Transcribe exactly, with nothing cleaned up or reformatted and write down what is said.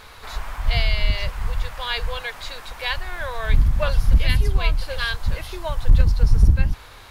Uh, would you buy one or two together, or well, what's the best way to plant it? If you want it just as a specimen.